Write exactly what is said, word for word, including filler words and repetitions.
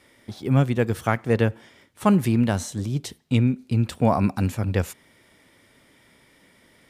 ich immer wieder gefragt werde, von wem das Lied im Intro am Anfang der